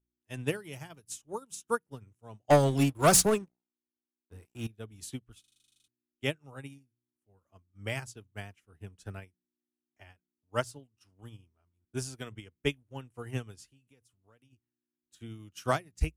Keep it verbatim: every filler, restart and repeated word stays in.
And there you have it. Swerve Strickland from All Elite Wrestling. The A E W Super getting ready for a massive match for him tonight at Wrestle Dream. I mean, this is going to be a big one for him as he gets ready to try to take